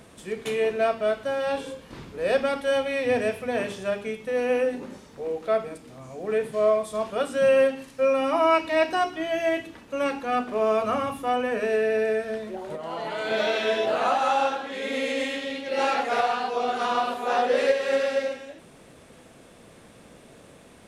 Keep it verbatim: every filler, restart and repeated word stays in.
Ce qui est la partage, les batteries et les flèches acquittées, aucun instant où les forces sont pesées, l'enquête à pique, la caponne en fallait. L'enquête à pique, la caponne en fallait.